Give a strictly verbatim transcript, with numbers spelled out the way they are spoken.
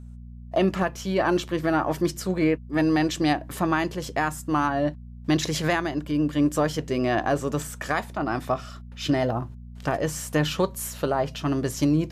Empathie anspricht, wenn er auf mich zugeht, wenn ein Mensch mir vermeintlich erstmal menschliche Wärme entgegenbringt, solche Dinge. Also das greift dann einfach schneller. Da ist der Schutz vielleicht schon ein bisschen niedrig.